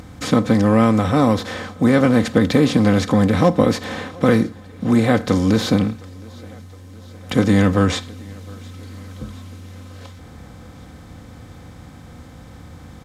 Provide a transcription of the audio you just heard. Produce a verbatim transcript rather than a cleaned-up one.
something around the house, we have an expectation that it's going to help us, but we have to listen to the universe.